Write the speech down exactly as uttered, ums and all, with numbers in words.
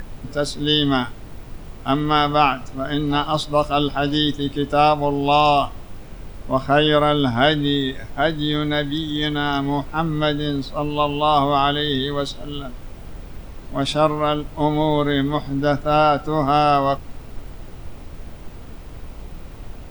تسليما. أما بعد، فإن أصدق الحديث كتاب الله، وخير الهدي هدي نبينا محمد صلى الله عليه وسلم، وشر الأمور محدثاتها